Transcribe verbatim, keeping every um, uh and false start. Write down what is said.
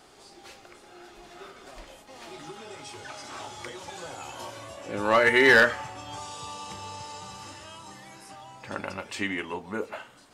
And right here, turn down that T V a little bit.